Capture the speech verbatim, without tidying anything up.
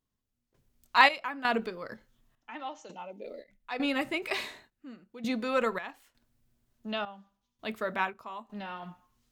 I, I'm not a booer. I'm also not a booer. I mean, I think... Hmm, would you boo at a ref? No. Like for a bad call? No.